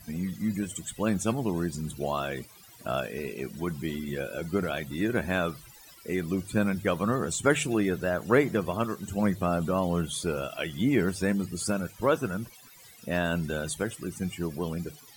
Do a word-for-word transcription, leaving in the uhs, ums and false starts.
You, you just explained some of the reasons why uh, it, it would be a good idea to have a lieutenant governor, especially at that rate of one hundred twenty-five dollars uh, a year, same as the Senate president, and uh, especially since you're willing to